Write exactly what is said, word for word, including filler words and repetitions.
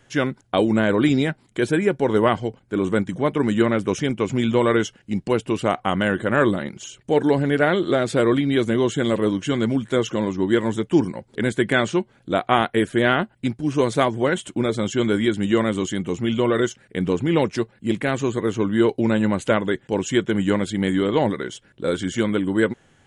a una aerolínea que sería por debajo de los veinticuatro millones doscientos mil dólares impuestos a American Airlines. Por lo general, las aerolíneas negocian la reducción de multas con los gobiernos de turno. En este caso, la A F A impuso a Southwest una sanción de diez millones doscientos mil dólares en dos mil ocho y el caso se resolvió un año más tarde por siete millones y medio de dólares. La decisión del gobierno